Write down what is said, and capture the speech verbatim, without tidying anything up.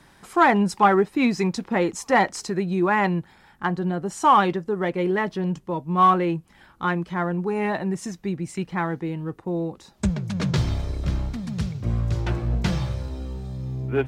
friends by refusing to pay its debts to the U N, and another side of the reggae legend Bob Marley. I'm Karen Weir, and this is B B C Caribbean Report. The